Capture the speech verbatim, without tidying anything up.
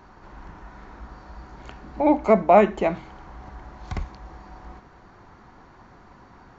okko батя